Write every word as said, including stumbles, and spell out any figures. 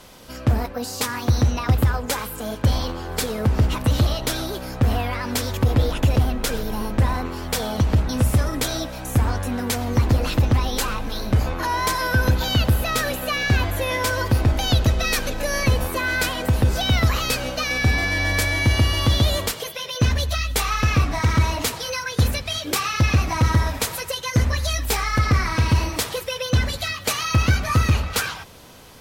What was shiny, now it's all rusted. Did you have to hit me where I'm weak? Baby, I couldn't breathe and rub it in so deep. Salt in the wound like you're laughing right at me. Oh, it's so sad to think about the good times, you and I. Cause baby, now we got bad blood. You know we used to be mad love. So take a look what you've done. Cause baby, now we got bad blood.